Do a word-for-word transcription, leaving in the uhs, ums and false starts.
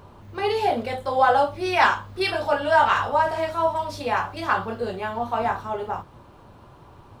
ไม่ได้เห็นแก่ตัวแล้วพี่อ่ะพี่เป็นคนเลือกอ่ะว่าจะให้เข้าห้องเชียร์พี่ถามคนอื่นยังว่าเขาอยากเข้าหรือเปล่า